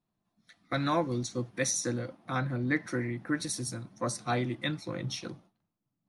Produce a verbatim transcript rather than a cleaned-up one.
Her novels were bestseller and her literary criticism was highly influential.